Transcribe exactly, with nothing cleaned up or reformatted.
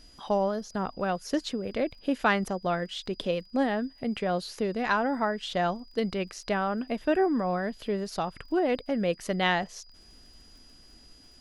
hole is not well situated, he finds a large decayed limb and drills through the outer hard shell, then digs down a foot or more through the soft wood and makes a nest.